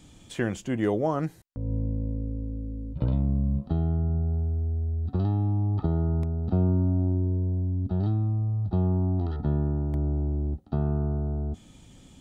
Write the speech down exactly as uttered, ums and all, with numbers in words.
It's here in Studio One.